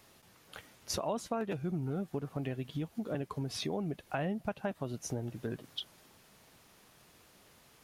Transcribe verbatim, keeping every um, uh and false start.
Zur Auswahl der Hymne wurde von der Regierung eine Kommission mit allen Parteivorsitzenden gebildet.